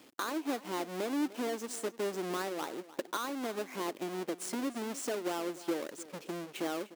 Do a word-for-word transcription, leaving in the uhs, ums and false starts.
I have had many pairs of slippers in my life, but I never had any that suited me so well as yours, continued Joe.